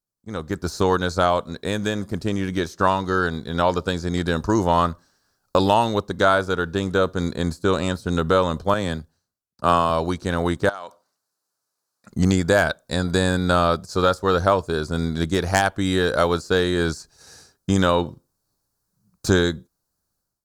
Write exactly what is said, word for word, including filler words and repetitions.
you know, get the soreness out and, and then continue to get stronger and, and all the things they need to improve on, along with the guys that are dinged up and, and still answering the bell and playing uh, week in and week out. You need that. And then, uh, so that's where the health is. And to get happy, I would say, is, you know, to